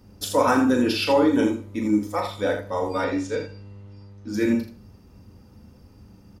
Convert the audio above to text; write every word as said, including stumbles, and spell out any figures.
Vorhandene Scheunen in Fachwerkbauweise sind